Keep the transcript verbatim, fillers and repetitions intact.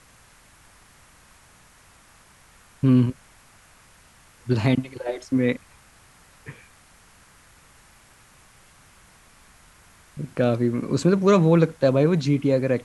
हम्म। Blinding lights में काफी, उसमें तो पूरा वो लगता है भाई, वो जी टी ए का